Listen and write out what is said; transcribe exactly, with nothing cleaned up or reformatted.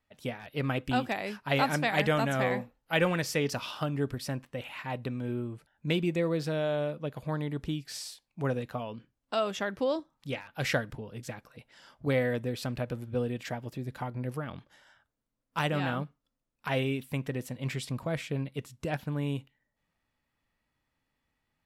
Yeah, it might be. Okay, I, that's I'm, fair. I don't that's know. Fair. I don't want to say it's one hundred percent that they had to move. Maybe there was a, like a Hornator Peaks, what are they called? Oh, shard pool? Yeah, a shard pool, exactly. Where there's some type of ability to travel through the cognitive realm. I don't yeah. know. I think that it's an interesting question. It's definitely